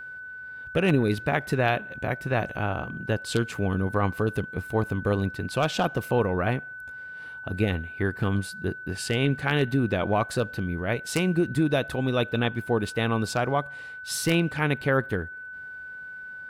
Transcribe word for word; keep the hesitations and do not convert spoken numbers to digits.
But anyways, back to that, back to that, um, that search warrant over on fourth and Burlington. So I shot the photo, right? Again, here comes the, the same kind of dude that walks up to me, right? Same dude that told me like the night before to stand on the sidewalk. Same kind of character.